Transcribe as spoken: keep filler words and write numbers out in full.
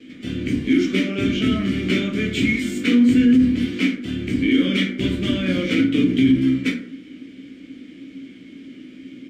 Już koleżanka wyciska łzy i oni poznają, że to ty.